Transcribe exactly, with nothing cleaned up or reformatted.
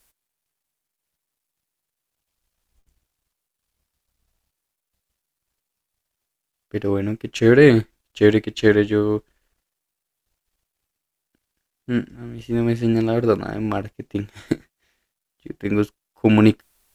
Pero bueno, qué chévere. Chévere, qué chévere. Yo, mm, a mí sí no me enseñan la verdad nada de marketing. Yo tengo es comunicación.